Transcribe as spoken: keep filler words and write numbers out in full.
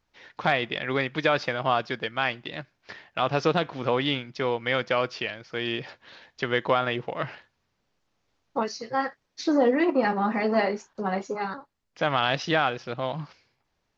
快一点，如果你不交钱的话就得慢一点。然后他说他骨头硬就没有交钱，所以就被关了一会儿。我去，那是在瑞典吗？还是在马来西亚？在马来西亚的时候，